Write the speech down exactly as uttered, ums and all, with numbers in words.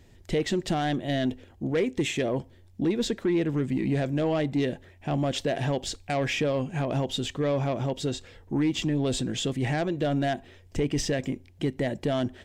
take some time and rate the show. Leave us a creative review. You have no idea how much that helps our show, how it helps us grow, how it helps us reach new listeners. So if you haven't done that, take a second, get that done.